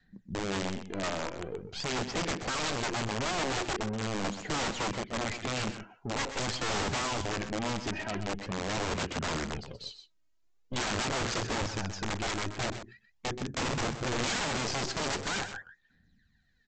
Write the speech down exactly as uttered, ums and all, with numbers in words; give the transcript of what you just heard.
the uh, scientific powers that we want to look at in layman's terms so we can understand what ancillary valves, what it means, and how you can relate it to our business. Yeah, that makes a lot of sense. And again, I think it, the reality is it's going to back.